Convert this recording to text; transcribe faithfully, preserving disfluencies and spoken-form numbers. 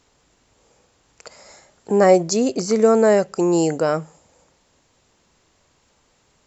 найди зеленая книга